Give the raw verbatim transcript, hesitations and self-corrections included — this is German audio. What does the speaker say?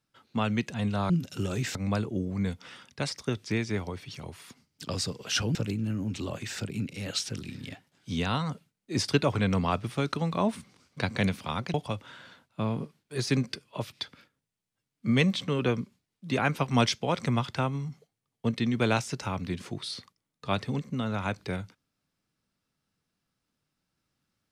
Mal mit Einlagen, Läufer, mal ohne. Das tritt sehr, sehr häufig auf. Also Läuferinnen und Läufer in erster Linie. Ja, es tritt auch in der Normalbevölkerung auf, gar keine Frage. Auch, äh, es sind oft Menschen, oder die einfach mal Sport gemacht haben und den überlastet haben, den Fuß. Gerade hier unten innerhalb der